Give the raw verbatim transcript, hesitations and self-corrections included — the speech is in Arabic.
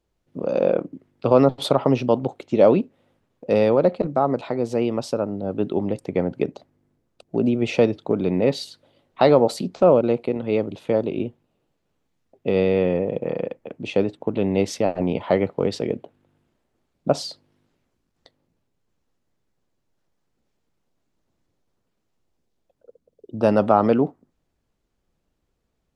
آه، هو انا بصراحة مش بطبخ كتير قوي، آه، ولكن بعمل حاجة زي مثلا بيض اومليت جامد جدا، ودي بشهادة كل الناس. حاجة بسيطة ولكن هي بالفعل ايه، آه، بشهادة كل الناس يعني حاجة كويسة جدا. بس. ده انا بعمله.